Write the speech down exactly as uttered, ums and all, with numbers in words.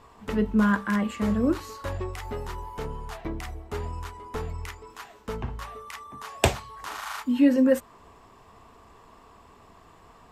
with my eyeshadows. Using this